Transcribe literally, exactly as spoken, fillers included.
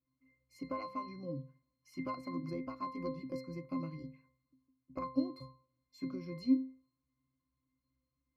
C'est pas la fin du monde. C'est pas, ça, vous n'avez pas raté votre vie parce que vous n'êtes pas marié. Par contre, ce que je dis,